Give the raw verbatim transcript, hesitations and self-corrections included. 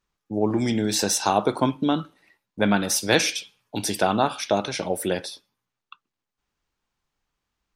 Voluminöses Haar bekommt man, wenn man es wäscht und sich danach statisch auflädt.